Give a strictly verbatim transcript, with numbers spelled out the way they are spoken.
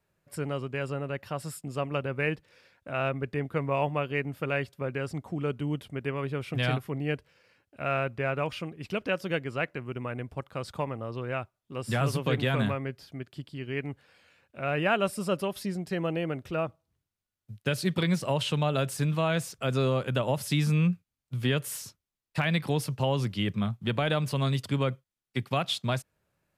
sind. Also der ist einer der krassesten Sammler der Welt. Äh, mit dem können wir auch mal reden vielleicht, weil der ist ein cooler Dude. Mit dem habe ich auch schon ja. telefoniert. Äh, der hat auch schon, ich glaube, der hat sogar gesagt, er würde mal in den Podcast kommen. Also ja, lass ja, uns auf jeden gerne. Fall mal mit, mit Kiki reden. Äh, ja, lass das als Off-Season-Thema nehmen, klar. Das übrigens auch schon mal als Hinweis. Also in der Off-Season wird es keine große Pause geben. Wir beide haben zwar noch nicht drüber gequatscht, meist